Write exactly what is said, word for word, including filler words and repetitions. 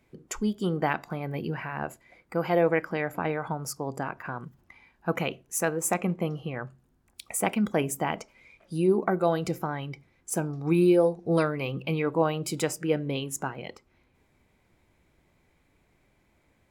tweaking that plan that you have, go head over to clarify your homeschool dot com. Okay, so the second thing here, second place that you are going to find some real learning and you're going to just be amazed by it.